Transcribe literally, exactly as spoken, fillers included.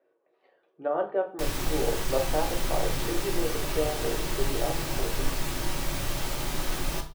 Non-government schools must satisfy stipulated standards for the outsourcing.